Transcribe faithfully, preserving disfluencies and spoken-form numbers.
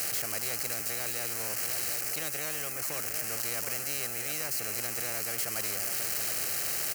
Villa María quiero entregarle algo, quiero entregarle lo mejor, lo que aprendí en mi vida, se lo quiero entregar acá a Villa María.